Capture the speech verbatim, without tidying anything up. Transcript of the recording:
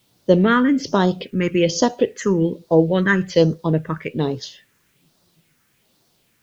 The marling spike may be a separate tool or one item on a pocketknife.